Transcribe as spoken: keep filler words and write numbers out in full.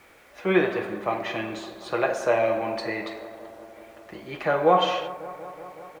through the different functions. So let's say I wanted the eco wash.